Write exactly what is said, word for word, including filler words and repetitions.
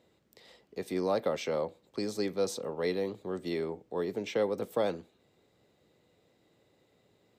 If you like our show, please leave us a rating, review, or even share with a friend.